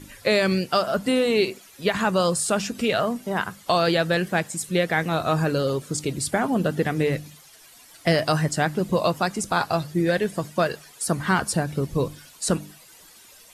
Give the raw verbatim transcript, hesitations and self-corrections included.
Øhm, og, og det, jeg har været så chokeret, ja. Og jeg valgte faktisk flere gange at have lavet forskellige spørgerunder, det der med at, at have tørklæde på, og faktisk bare at høre det fra folk, som har tørklæde på, som